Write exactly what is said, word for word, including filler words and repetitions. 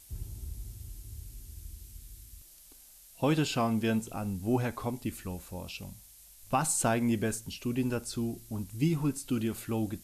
Heute schauen wir uns an, woher kommt die Flow-Forschung? Was zeigen die besten Studien dazu und wie holst du dir Flow